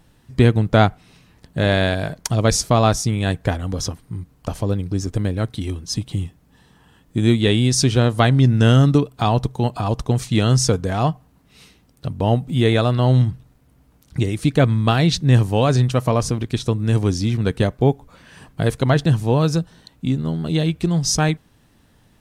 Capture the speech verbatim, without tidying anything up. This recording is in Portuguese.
perguntar, é, ela vai se falar assim, ai caramba, só tá falando inglês até melhor que eu, não sei o que. Entendeu? E aí isso já vai minando a, auto, a autoconfiança dela, tá bom? E aí ela não... E aí fica mais nervosa, a gente vai falar sobre a questão do nervosismo daqui a pouco, aí fica mais nervosa e, não, e aí que não sai